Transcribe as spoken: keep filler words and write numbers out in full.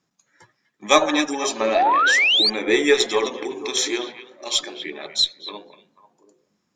Va guanyar dues medalles, una d'elles d'or en puntuació, als Campionats del món.